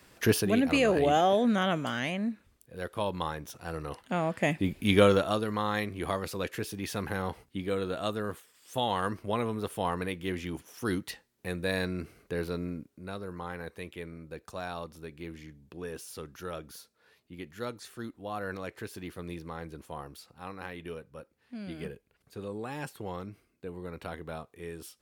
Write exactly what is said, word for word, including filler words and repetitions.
electricity. Wouldn't it be a well, not a mine? They're called mines. I don't know. Oh, okay. You, you go to the other mine, you harvest electricity somehow. You go to the other farm. One of them is a farm, and it gives you fruit. And then there's an, another mine, I think, in the clouds that gives you bliss, so drugs. You get drugs, fruit, water, and electricity from these mines and farms. I don't know how you do it, but hmm. you get it. So the last one that we're going to talk about is